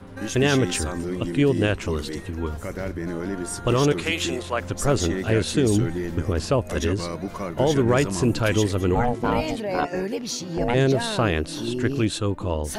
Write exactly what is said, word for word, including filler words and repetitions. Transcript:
An amateur, a field naturalist, if you will. But on occasions like the present, I assume, with myself that is, all the rights and titles of an ornithologist, and of science, strictly so called.